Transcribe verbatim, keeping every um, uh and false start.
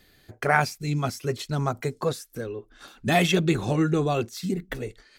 krásnýma slečnama ke kostelu. Ne, že bych holdoval církvi,